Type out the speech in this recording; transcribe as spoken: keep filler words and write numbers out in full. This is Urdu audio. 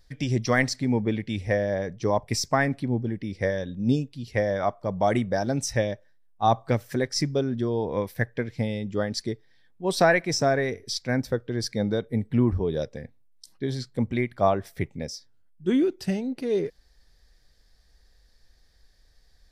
ہے، جوائنٹس کی موبلٹی ہے، جو آپ کے اسپائن کی موبلٹی ہے، نی کی ہے، آپ کا باڈی بیلنس ہے، آپ کا فلیکسیبل جو فیکٹر ہیں جوائنٹس کے، وہ سارے کے سارے اسٹرینتھ فیکٹر اس کے اندر انکلوڈ ہو جاتے ہیں. تو دس is complete called fitness. Do you think کہ